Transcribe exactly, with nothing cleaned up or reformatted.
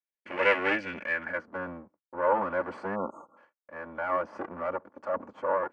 for whatever reason, and has been rolling ever since. And now it's sitting right up at the top of the chart.